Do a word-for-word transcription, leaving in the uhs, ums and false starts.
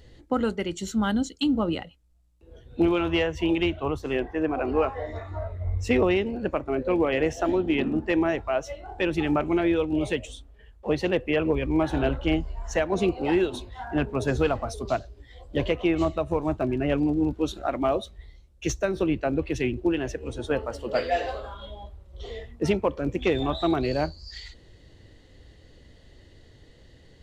por los Derechos Humanos en Guaviare. Muy buenos días, Ingrid y todos los televidentes de Marandúa. Sí, hoy en el departamento del Guaviare estamos viviendo un tema de paz, pero sin embargo han habido algunos hechos. Hoy se le pide al gobierno nacional que seamos incluidos en el proceso de la paz total, ya que aquí de una otra forma también hay algunos grupos armados que están solicitando que se vinculen a ese proceso de paz total. Es importante que de una u otra manera